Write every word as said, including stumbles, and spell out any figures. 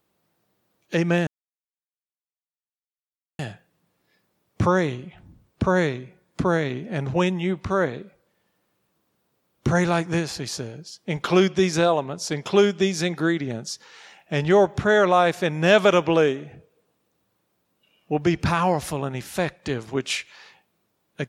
Amen. Pray, pray, pray. And when you pray, pray like this, he says. Include these elements, include these ingredients, and your prayer life inevitably will be powerful and effective, which